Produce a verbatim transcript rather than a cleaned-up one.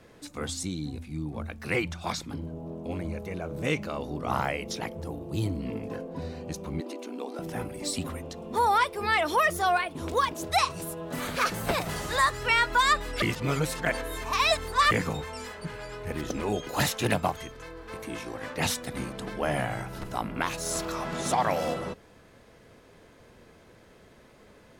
For see if you are a great horseman. Only a De La Vega who rides like the wind is permitted to know the family secret. Oh, I can ride a horse, all right. Watch this. Look, Grandpa. He's Melissa. Diego, there is no question about it. It is your destiny to wear the mask of Zorro.